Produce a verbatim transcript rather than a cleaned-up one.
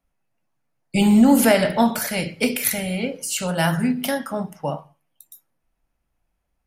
Une nouvelle entrée est créée sur la rue Quincampoix.